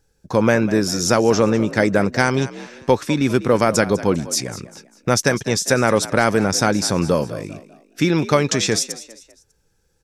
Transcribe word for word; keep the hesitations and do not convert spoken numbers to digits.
Komendy z założonymi kajdankami, po chwili wyprowadza go policjant. Następnie scena rozprawy na sali sądowej. Film kończy się z...